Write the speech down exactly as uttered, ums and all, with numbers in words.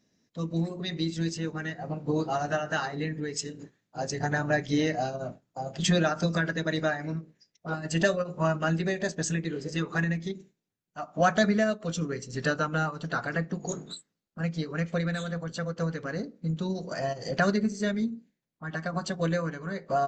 তো বহু রকমের বিচ রয়েছে ওখানে এবং বহু আলাদা আলাদা আইল্যান্ড রয়েছে, আহ, যেখানে আমরা গিয়ে আহ আহ, কিছু রাতও কাটাতে পারি বা এমন আহ, যেটা ও- আহ, মালদ্বীপের একটা স্পেশালিটি রয়েছে যে ওখানে নাকি ওয়াটার ভিলা প্রচুর রয়েছে, যেটাতে আমরা হয়তো টাকাটা একটু কম, মানে কি অনেক পরিমাণে আমাদের খরচা করতে হতে পারে, কিন্তু আহ, এটাও দেখেছি যে আমি মানে টাকা খরচা করলেও হলে কোনো